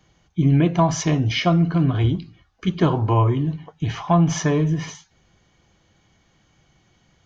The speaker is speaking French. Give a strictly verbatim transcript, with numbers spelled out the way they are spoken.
Il met en scène Sean Connery, Peter Boyle et Frances